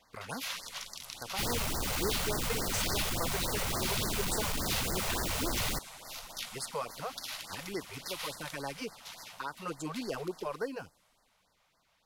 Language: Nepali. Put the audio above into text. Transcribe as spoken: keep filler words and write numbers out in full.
प्रणव तपाईले यो क्लबको प्रवेशको अनुमति यसको अर्थ हामीले भित्र पस्नका लागि आफ्नो जोडी ल्याउनु पर्दैन।